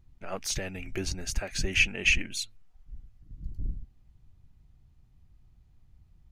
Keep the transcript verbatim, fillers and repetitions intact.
Outstanding business taxation issues.